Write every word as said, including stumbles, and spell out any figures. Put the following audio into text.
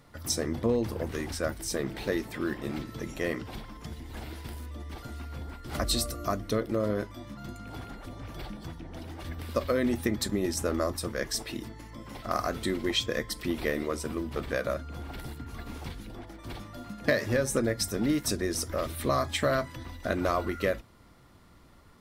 same build or the exact same playthrough in the game. I just, I don't know. The only thing to me is the amount of X P. Uh, I do wish the X P gain was a little bit better. Okay, here's the next elite. It is a Fly Trap, and now we get